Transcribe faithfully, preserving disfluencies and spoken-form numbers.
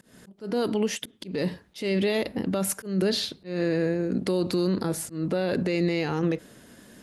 noktada buluştuk gibi. Çevre baskındır. Ee, doğduğun aslında D N A'nın